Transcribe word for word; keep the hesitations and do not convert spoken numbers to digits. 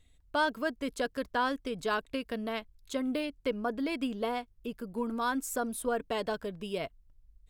भागवत दे चक्रताल ते जागटे कन्नै चण्डे ते मद्दले दी लैऽ इक गुणवान समस्वर पैदा करदी ऐ।